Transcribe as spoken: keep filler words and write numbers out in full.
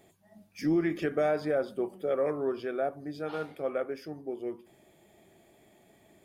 جوری که بعضی از دخترا رژ لب میزنن تا لبشون بزرگ